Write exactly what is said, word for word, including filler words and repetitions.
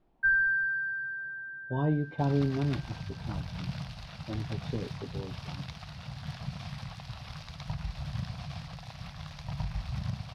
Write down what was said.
Why are you carrying money? Asked the Titan, when he had searched the boy's bag.